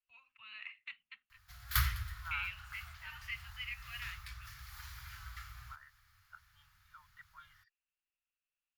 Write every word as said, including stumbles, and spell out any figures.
corpo, né? Eu não sei se, eu não sei se eu teria coragem. Mas, assim, eu depois